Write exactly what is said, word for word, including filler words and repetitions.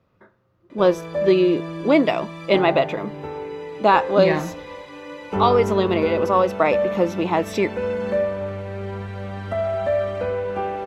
was the window in my bedroom. That was yeah. always illuminated. It was always bright because we had steer